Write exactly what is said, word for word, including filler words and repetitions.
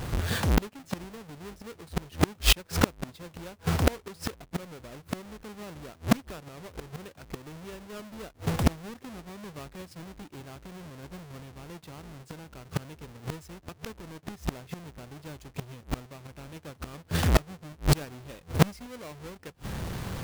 लेकिन Serena Williams ने उस मशकूक शख्स का पीछा किया और उससे अपना मोबाइल फोन निकलवा लिया। ये कारनामा उन्होंने अकेले ही अंजाम दिया। लाहौर के मकाम में वाक़या सनती इलाके में मुनज़्ज़म होने वाले चार मंजिला कारखाने के मलबे से अब तक उनतीस लाशें निकाली जा चुकी हैं। मलबा हटाने का काम अभी भी जारी है। लाहौर